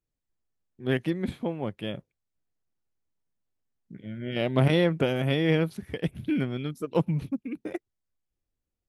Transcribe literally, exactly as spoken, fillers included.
اكيد مش امك يعني. يعني ما هي بتا... هي نفس من نفس الام.